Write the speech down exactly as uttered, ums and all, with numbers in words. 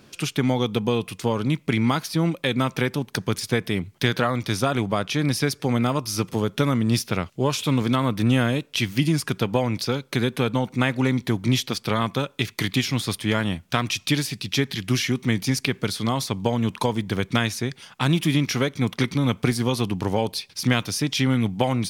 ще могат да бъдат отворени при максимум една трета от капацитета им. Театралните зали обаче не се споменават в заповедта на министъра. Лошата новина на деня е, че Видинската болница, където едно от най-големите огнища в страната, е в критично състояние. Там четиридесет и четири души от медицинския персонал са болни от ковид деветнайсет, а нито един човек не откликна на призива за доброволци. Смята се, че именно болни